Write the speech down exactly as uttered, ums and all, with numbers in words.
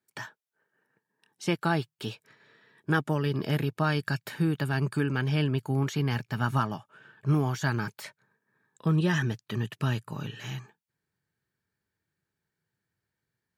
vettä. Se kaikki, Napolin eri paikat, hyytävän kylmän helmikuun sinertävä valo, nuo sanat, on jähmettynyt paikoilleen.